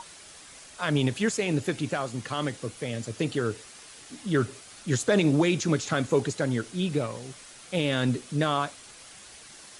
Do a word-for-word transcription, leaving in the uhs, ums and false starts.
I mean, if you're saying the fifty thousand comic book fans, I think you're you're you're spending way too much time focused on your ego and not